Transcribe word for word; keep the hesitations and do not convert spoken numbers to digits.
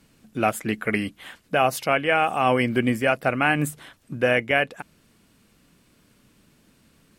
لاسلیک کړي. د استرالیا او اندونیزیا ترمنځ د ګډ